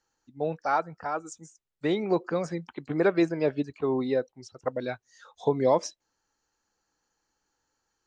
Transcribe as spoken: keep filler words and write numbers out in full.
montado em casa, assim, bem loucão, assim, porque primeira vez na minha vida que eu ia começar a trabalhar home office.